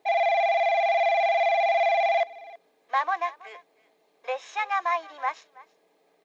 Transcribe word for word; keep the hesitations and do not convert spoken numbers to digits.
まもなく列車が参ります。